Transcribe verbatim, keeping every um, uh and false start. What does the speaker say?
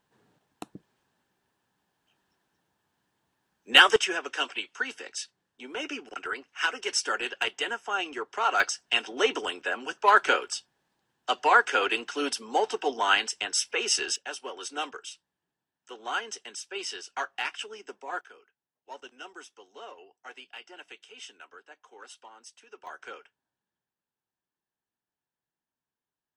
Now that you have a company prefix, you may be wondering how to get started identifying your products and labeling them with barcodes. A barcode includes multiple lines and spaces as well as numbers. The lines and spaces are actually the barcode, while the numbers below are the identification number that corresponds to the barcode.